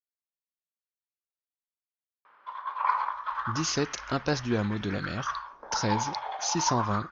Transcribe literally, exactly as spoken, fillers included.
dix-sept impasse du Hameau de la Mer, treize, six cent vingt,